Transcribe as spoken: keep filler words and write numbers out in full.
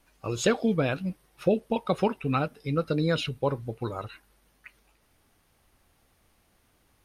El seu govern fou poc afortunat i no tenia suport popular.